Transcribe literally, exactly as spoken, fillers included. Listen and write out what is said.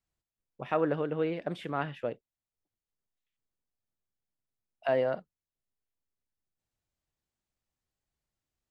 واحاول اللي هو اللي هو ايه امشي معاها شويه. ايوه.